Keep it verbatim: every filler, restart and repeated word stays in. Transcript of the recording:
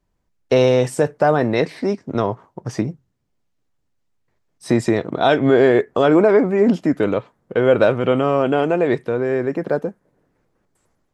¿Esa estaba en Netflix? No, ¿o sí? Sí, sí. Al- me- alguna vez vi el título, es verdad, pero no, no, no lo he visto. ¿De, de qué trata?